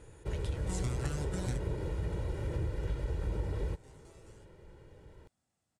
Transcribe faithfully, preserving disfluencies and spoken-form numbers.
I can't see that.